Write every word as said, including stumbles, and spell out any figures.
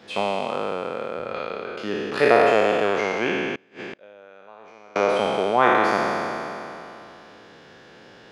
Euh, qui est très actualisé aujourd'hui. Euh, pour moi, est que